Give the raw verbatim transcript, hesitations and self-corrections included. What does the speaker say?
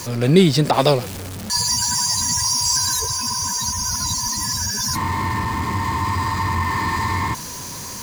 能力已经达到了。